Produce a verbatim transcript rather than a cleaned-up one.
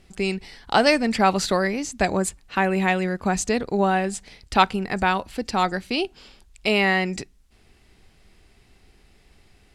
Thing other than travel stories that was highly, highly requested was talking about photography. And